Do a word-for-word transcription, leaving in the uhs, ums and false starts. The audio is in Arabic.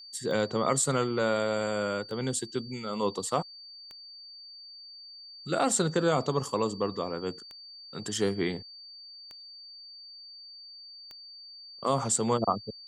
آه، تم- ارسنال آه، ثمانية وستين نقطه صح؟ لا ارسنال كده يعتبر خلاص برضو على فكره. انت شايف ايه؟ اه حسموها.